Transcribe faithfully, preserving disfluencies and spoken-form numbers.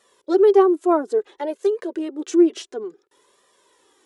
Let me down farther, and I think I'll be able to reach them.